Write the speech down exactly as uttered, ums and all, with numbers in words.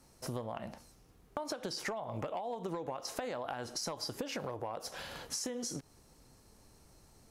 of the line. The concept is strong, but all of the robots fail as self-sufficient robots since